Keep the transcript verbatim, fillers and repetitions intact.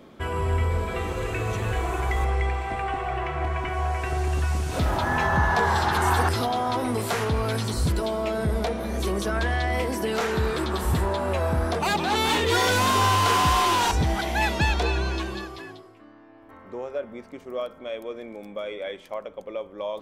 दो हज़ार बीस की शुरुआत में I was in Mumbai. I shot a couple of vlogs.